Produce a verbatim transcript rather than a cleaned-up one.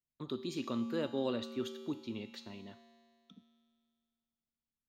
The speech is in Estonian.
Antud isik on tõepoolest just Putini eksnaine.